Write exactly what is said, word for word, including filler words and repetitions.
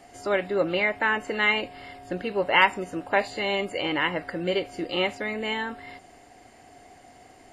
sort of do a marathon tonight. Some people have asked me some questions and I have committed to answering them.